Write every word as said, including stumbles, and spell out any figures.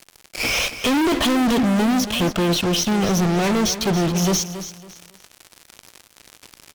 Independent newspapers were seen as a menace to the existence